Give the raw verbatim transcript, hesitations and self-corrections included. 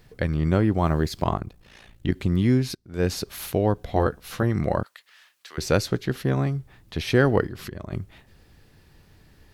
and you know you want to respond, you can use this four-part framework to assess what you're feeling, to share what you're feeling,